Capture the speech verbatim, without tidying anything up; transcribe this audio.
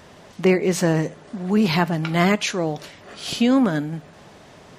There is a, we have a natural human